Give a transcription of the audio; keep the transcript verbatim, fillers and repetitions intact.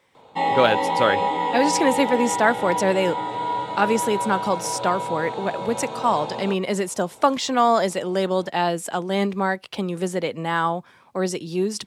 Go ahead. Sorry. I was just going to say, for these star forts, are they... Obviously, it's not called Starfort. What, what's it called? I mean, is it still functional? Is it labeled as a landmark? Can you visit it now? Or is it used